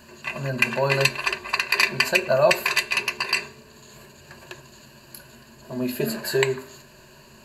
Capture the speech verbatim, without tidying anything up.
on the end of the boiler. We take that off and we fit it to